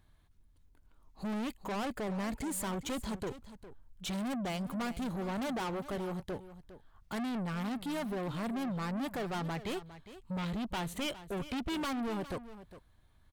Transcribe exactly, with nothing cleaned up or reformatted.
હું એક કોલ કરનારથી સાવચેત હતો જેણે બેંકમાંથી હોવાનો દાવો કર્યો હતો અને નાણાકીય વ્યવહારને માન્ય કરવા માટે મારી પાસે ઓ ટી પી માંગ્યો હતો.